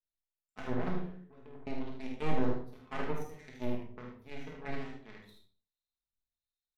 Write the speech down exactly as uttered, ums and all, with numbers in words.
I wonder whether we will be able to harvest energy from fusion reactors.